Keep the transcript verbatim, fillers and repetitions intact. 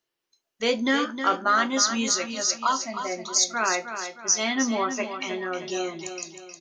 Vidna of Mana's music has often been described as anamorphic and organic.